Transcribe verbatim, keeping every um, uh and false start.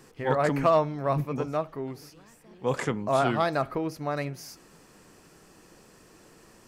Here Welcome. I come, rougher than Knuckles. Welcome. Uh, to... Hi, Knuckles. My name's.